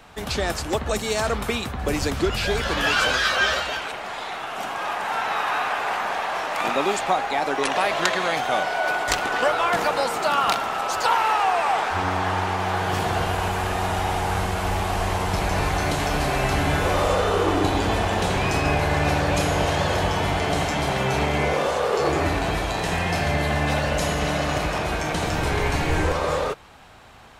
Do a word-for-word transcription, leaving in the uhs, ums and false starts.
Chance looked like he had him beat, but he's in good shape and he makes it. And the loose puck gathered in by Grigorenko. Remarkable stop. Score!